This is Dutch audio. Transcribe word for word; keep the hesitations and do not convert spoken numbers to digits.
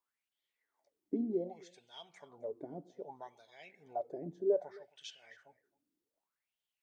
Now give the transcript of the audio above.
Pinyin is de naam van de notatie om mandarijn in Latijnse letters op te schrijven.